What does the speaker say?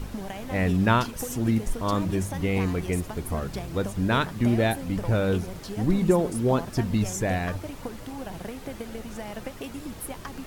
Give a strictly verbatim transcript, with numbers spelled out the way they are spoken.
and not sleep on this game against the Cardinals. Let's not do that because we don't want to be sad.